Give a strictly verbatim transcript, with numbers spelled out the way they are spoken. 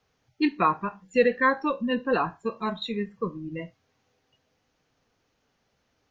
Il Papa si è recato nel palazzo arcivescovile.